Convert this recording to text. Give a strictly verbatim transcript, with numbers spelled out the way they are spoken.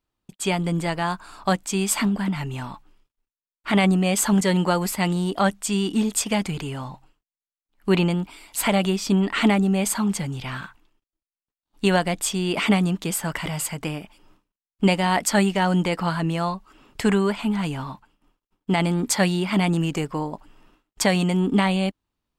믿지 않는 자가 어찌 상관하며 하나님의 성전과 우상이 어찌 일치가 되리요. 우리는 살아계신 하나님의 성전이라. 이와 같이 하나님께서 가라사대 내가 저희 가운데 거하며 두루 행하여 나는 저희 하나님이 되고 저희는 나의